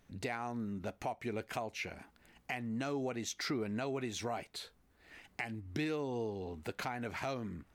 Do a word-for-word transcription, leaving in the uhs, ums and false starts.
down the popular culture and know what is true and know what is right and build the kind of home